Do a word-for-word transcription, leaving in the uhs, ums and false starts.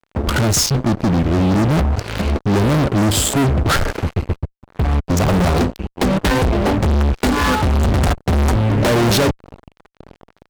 principauté des Gremlins, il y a même le son des armes d'arrêt. Allez, Jacques.